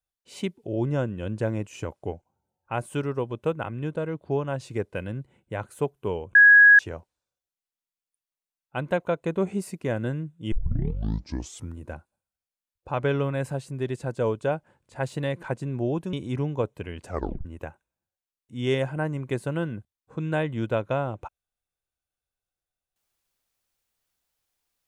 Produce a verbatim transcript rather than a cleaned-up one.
십오 년 연장해 주셨고 앗수르로부터 남유다를 구원하시겠다는 약속도 지요. 안타깝게도 히스기야는 이 죽었습니다. 바벨론의 사신들이 찾아오자 자신의 가진 모든 이룬 것들을 잡습니다. 이에 하나님께서는 훗날 유다가